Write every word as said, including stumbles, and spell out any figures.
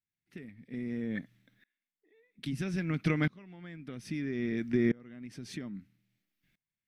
Eh, quizás en nuestro mejor momento así de, de organización.